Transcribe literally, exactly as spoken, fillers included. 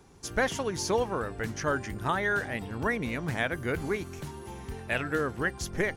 Especially silver have been charging higher, and uranium had a good week. Editor of Rick's Pick,